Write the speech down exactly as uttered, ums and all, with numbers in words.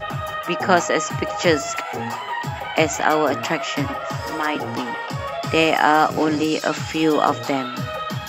because as picturesque as our attractions might be, there are only a few of them.